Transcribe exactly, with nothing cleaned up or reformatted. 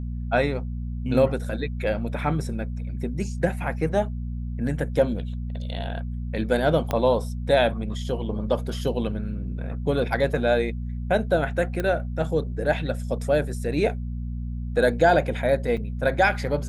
ايوه، اللي هو امم. بتخليك متحمس انك يعني تديك دفعه كده ان انت تكمل يعني. آه، البني ادم خلاص تعب من الشغل، من ضغط الشغل، من كل الحاجات اللي عليه. فانت محتاج كده تاخد رحله في خطفايه في السريع، ترجع لك الحياه تاني، ترجعك شباب